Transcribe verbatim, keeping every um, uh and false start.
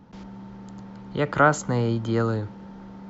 я красное и делаю